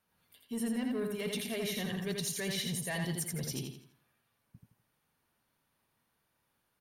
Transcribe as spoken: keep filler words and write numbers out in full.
He is a member of the Education and Registration Standards Committee.